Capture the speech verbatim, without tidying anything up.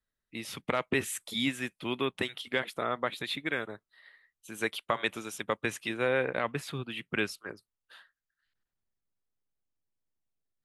Isso para pesquisa e tudo tem que gastar bastante grana. Esses equipamentos assim para pesquisa é, é absurdo de preço mesmo.